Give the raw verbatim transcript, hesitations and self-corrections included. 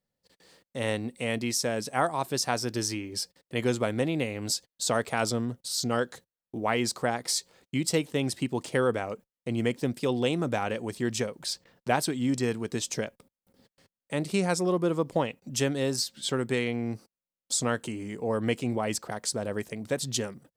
And Andy says, our office has a disease, and it goes by many names: sarcasm, snark, wisecracks. You take things people care about, and you make them feel lame about it with your jokes. That's what you did with this trip. And he has a little bit of a point. Jim is sort of being snarky or making wisecracks about everything. But that's Jim.